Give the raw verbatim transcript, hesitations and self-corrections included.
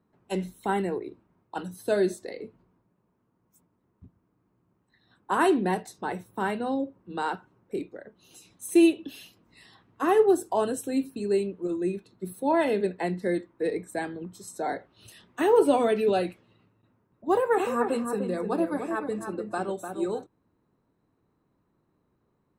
And finally, on Thursday, I met my final math paper. See, I was honestly feeling relieved before I even entered the exam room to start. I was already like, whatever, whatever happens, happens in there, whatever, whatever happens, happens in the battlefield,